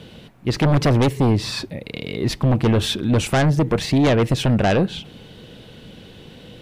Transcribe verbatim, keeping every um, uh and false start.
Y es que muchas veces eh, es como que los, los fans de por sí a veces son raros.